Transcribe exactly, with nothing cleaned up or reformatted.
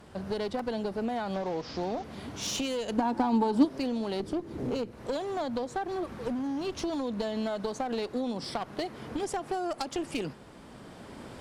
De Rețea pe lângă femeia în roșu și dacă am văzut filmulețul, e, în dosar, niciunul din dosarele unu șapte nu se află acel film.